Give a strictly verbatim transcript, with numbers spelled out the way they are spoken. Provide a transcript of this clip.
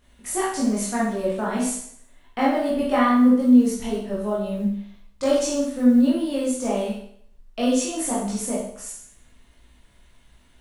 Accepting this friendly advice, Emily began with the newspaper volume dating from New Year's Day, eighteen seventy-six.